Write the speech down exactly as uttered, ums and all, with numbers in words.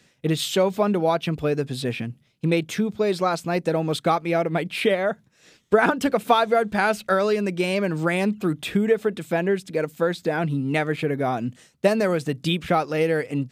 It is so fun to watch him play the position. He made two plays last night that almost got me out of my chair. Brown took a five-yard pass early in the game and ran through two different defenders to get a first down he never should have gotten. Then there was the deep shot later, and